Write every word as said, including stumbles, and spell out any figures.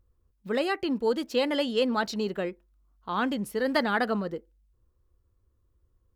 விளையாட்டின் போது சேனலை ஏன் மாற்றினீர்கள்? ஆண்டின் சிறந்த நாடகம் அது!